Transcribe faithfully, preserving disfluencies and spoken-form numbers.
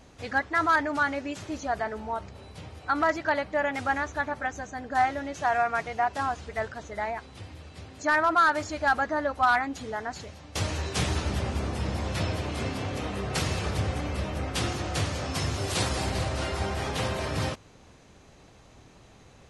એ ઘટનામાં અનુમાને વીસ થી જ્યાદાનું મોત. અંબાજી કલેક્ટર અને બનાસકાંઠા પ્રશાસન ઘાયલોને સારવાર માટે દાતા હોસ્પિટલ ખસેડાયા. જાણવામાં આવે છે કે આ બધા લોકો આણંદ જિલ્લાના છે.